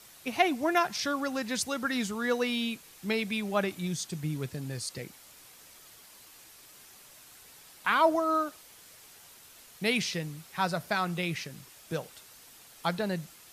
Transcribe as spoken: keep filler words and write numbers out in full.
hey, we're not sure religious liberty is really maybe what it used to be within this state. Our nation has a foundation built. I've done a